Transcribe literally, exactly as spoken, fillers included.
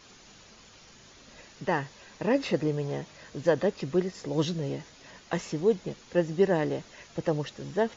Да, раньше для меня задачи были сложные, а сегодня разбирали, потому что завтра